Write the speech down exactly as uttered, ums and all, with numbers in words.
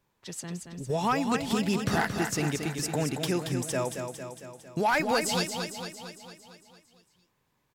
Just Why would he be practicing if he was going to kill himself? Why was he...